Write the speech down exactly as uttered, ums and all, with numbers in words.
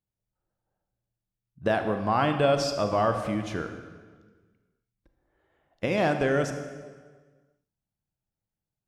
that remind us of our future. And there is